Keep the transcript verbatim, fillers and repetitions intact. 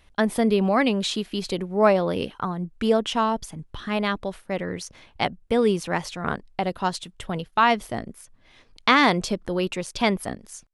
On Sunday morning, she feasted royally on veal chops and pineapple fritters at Billy's restaurant at a cost of twenty-five cents, and tipped the waitress ten cents.